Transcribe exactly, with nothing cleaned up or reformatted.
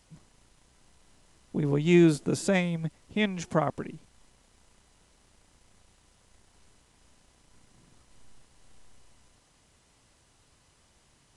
we will use the same hinge property.